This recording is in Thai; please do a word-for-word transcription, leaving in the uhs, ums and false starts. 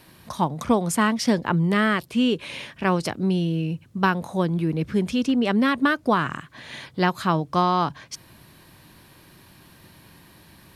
ของโครงสร้างเชิงอำนาจที่เราจะมีบางคนอยู่ในพื้นที่ที่มีอำนาจมากกว่าแล้วเขาก็